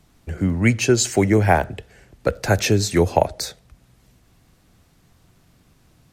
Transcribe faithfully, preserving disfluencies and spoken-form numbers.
who reaches for your hand but touches your heart.